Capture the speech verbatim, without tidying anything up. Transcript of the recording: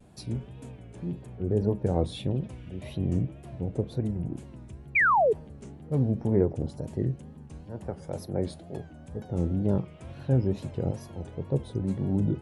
Ici, toutes les opérations définies dans Top Solid Wood. Comme vous pouvez le constater, l'interface Maestro est un lien très efficace entre Top Solid Wood